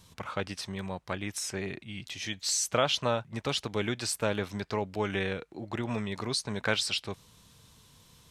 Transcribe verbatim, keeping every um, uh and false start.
проходить мимо полиции, и чуть-чуть страшно. Не то чтобы люди стали в метро более угрюмыми и грустными, кажется, что